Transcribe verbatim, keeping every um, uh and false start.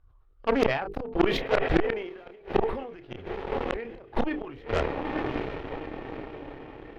আমি এত পরিষ্কার ট্রেন কখনো দেখি, ট্রেনটা খুবই পরিষ্কার।